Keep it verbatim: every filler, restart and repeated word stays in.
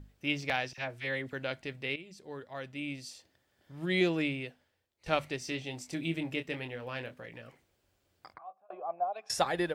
these guys have very productive days, or are these really tough decisions to even get them in your lineup right now? I'll tell you, I'm not excited